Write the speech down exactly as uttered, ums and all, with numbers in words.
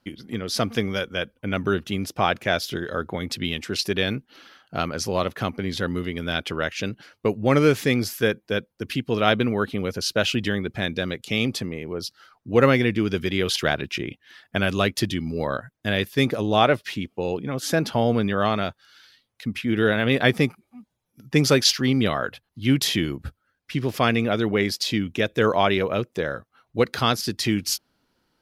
you know, something that that a number of Dean's podcasts are, are going to be interested in, um, as a lot of companies are moving in that direction. But one of the things that that the people that I've been working with, especially during the pandemic, came to me was, what am I going to do with a video strategy? And I'd like to do more. And I think a lot of people, you know, sent home and you're on a computer. And I mean, I think things like StreamYard, YouTube, people finding other ways to get their audio out there. What constitutes